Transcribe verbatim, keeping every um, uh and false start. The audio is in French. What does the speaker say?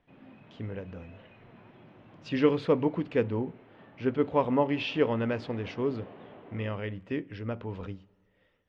qui me la donne. Si je reçois beaucoup de cadeaux, je peux croire m'enrichir en amassant des choses, mais en réalité, je m'appauvris.